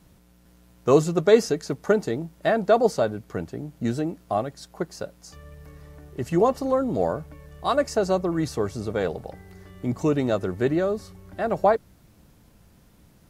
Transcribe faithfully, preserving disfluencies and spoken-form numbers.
Those are the basics of printing and double-sided printing using Onyx QuickSets. If you want to learn more, Onyx has other resources available, including other videos and a whiteboard.